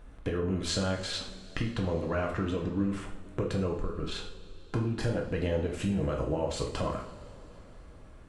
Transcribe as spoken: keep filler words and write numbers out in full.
They removed sacks, peeked among the rafters of the roof, but to no purpose. The lieutenant began to fume at a loss of time.